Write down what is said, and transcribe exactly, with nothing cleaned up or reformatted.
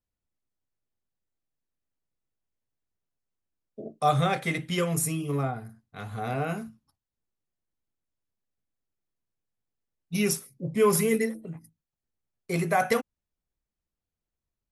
O- Aham, aquele peãozinho lá. Aham. Isso. O peãozinho, ele, ele dá até